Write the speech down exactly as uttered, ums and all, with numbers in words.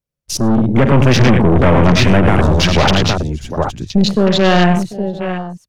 Jaką część rynku udało nam się najbardziej przywłaszczyć? Myślę, że